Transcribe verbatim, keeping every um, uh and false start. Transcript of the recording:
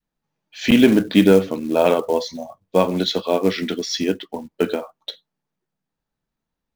Viele Mitglieder von Mlada Bosna waren literarisch interessiert und begabt.